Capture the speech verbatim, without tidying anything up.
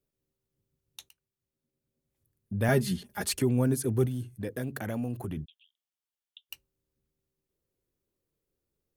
Daji a cikin wani tsibiri da ɗan ƙaramin kududdufi.